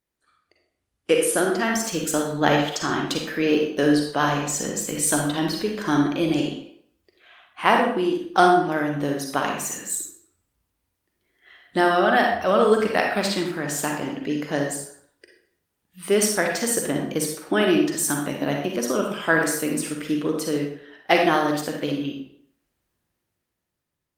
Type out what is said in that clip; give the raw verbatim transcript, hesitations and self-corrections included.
It sometimes takes a lifetime to create those biases. They sometimes become innate. How do we unlearn those biases? Now, I want to I want to look at that question for a second, because this participant is pointing to something that I think is one of the hardest things for people to acknowledge that they need.